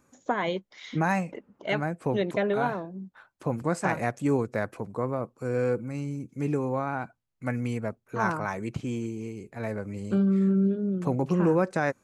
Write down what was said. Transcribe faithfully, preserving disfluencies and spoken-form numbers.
สายไม่แอปไม่ผมเหมือนกันหรืออ่ะเปล่าผมก็ใส่ค่ะแอปอยู่แต่ผมก็แบบเออไม่ไม่รู้ว่ามันมีแบบหลากหลายค่ะวิธีอะไรแบบนี้อืมผมก็เพิ่งค่ะรู้ว่าจอย